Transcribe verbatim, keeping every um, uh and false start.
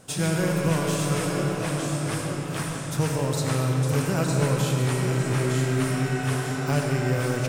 شرم باشی تو واسم تو دست باشی هر یک